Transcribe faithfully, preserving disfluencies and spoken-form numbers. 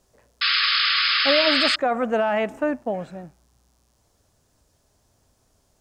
And it was discovered that I had food poisoning.